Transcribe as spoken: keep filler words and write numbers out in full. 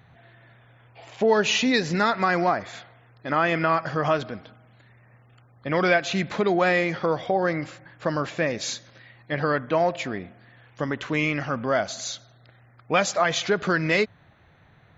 For she is not my wife, and I am not her husband, in order that she put away her whoring from her face, and her adultery from between her breasts, lest I strip her naked